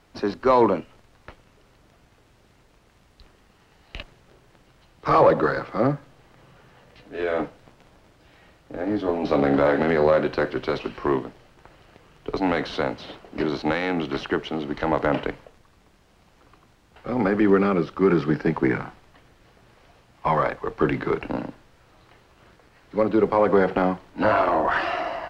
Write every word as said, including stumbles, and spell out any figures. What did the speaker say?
It says Golden. Polygraph, huh? Yeah. Yeah, he's holding something back. Maybe a lie detector test would prove it. Doesn't make sense. Gives us names, descriptions, we come up empty. Well, maybe we're not as good as we think we are. All right, we're pretty good. Hmm. You want to do the polygraph now? No.